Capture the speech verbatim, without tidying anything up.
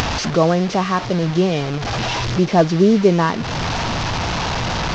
going to happen again because we did not